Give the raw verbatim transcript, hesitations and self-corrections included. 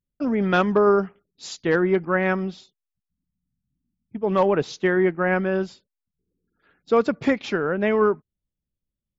remember stereograms? People know what a stereogram is? So it's a picture, and they were